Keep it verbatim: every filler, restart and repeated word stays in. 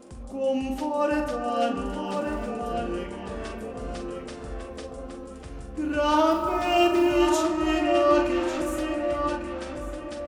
Conforta